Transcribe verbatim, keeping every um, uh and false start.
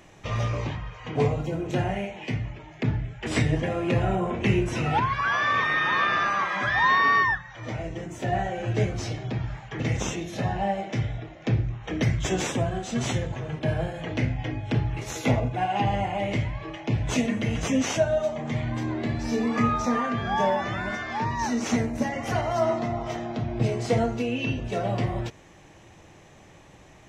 我等待，直到有一天，还能在眼前别去猜，就算世事困难 ，It's alright， 全力去守，心里战斗，是现在走，别找理由。